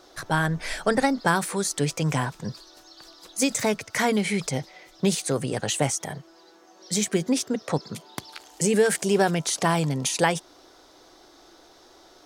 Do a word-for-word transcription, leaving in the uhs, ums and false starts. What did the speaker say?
Nachbarn und rennt barfuß durch den Garten. Sie trägt keine Hüte, nicht so wie ihre Schwestern. Sie spielt nicht mit Puppen. Sie wirft lieber mit Steinen, schleicht